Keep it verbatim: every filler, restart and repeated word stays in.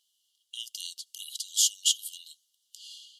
Altijd brengt hij soms gevonden.